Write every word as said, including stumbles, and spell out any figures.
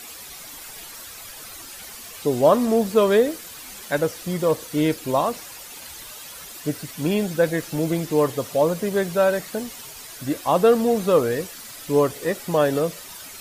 So one moves away at a speed of a plus, which means that it's moving towards the positive x direction. The other moves away towards x minus,